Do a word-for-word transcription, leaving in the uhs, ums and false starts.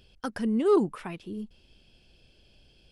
"A canoe!" cried he.